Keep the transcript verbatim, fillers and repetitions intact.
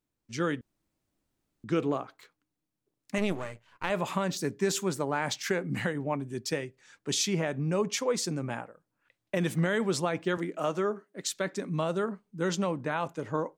jury, good luck. Anyway, I have a hunch that this was the last trip Mary wanted to take, but she had no choice in the matter. And if Mary was like every other expectant mother, there's no doubt that her